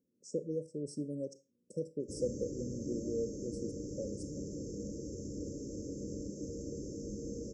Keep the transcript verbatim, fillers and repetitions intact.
Shortly after receiving it, Cuthbert said that winning the award was his proudest moment.